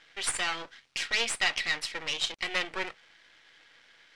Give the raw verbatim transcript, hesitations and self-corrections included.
cell, trace that transformation, and then bring